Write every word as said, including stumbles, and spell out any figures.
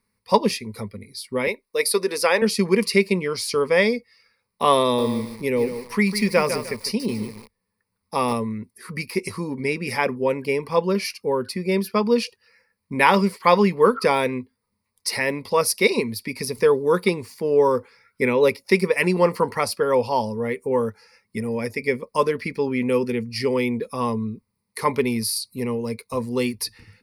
publishing companies, right? Like, so the designers who would have taken your survey, um, you know, you know pre twenty fifteen, um, who beca- who maybe had one game published or two games published, now who've probably worked on ten plus games, because if they're working for, you know, like think of anyone from Prospero Hall, right? Or, you know, I think of other people we know that have joined um, companies, you know, like of late,